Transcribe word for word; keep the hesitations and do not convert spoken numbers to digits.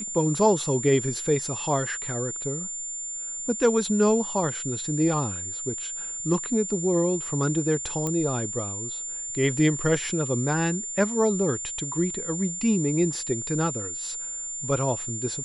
cheekbones also gave his face a harsh character, but there was no harshness in the eyes, which, looking at the world from under their tawny eyebrows, gave the impression of a man ever alert to greet a redeeming instinct in others, but often disappointed.